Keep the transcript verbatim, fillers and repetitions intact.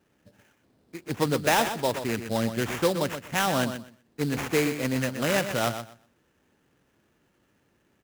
from the basketball standpoint, there's so much talent in the state and in Atlanta.